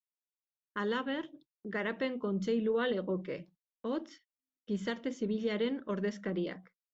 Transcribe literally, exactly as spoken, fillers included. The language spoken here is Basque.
Halaber, Garapen Kontseilua legoke, hots, gizarte zibilaren ordezkariak.